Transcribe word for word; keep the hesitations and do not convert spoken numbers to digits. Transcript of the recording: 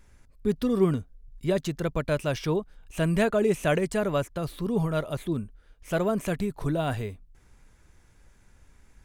पितृऋण या चित्रपटाचा शो संध्याकाळी साडेचार वाजता सुरू होणार असून सर्वांसाठी खुला आहे.